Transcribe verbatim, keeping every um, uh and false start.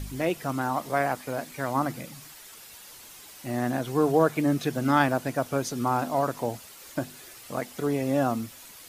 may come out right after that Carolina game. And as we're working into the night, I think I posted my article like three A M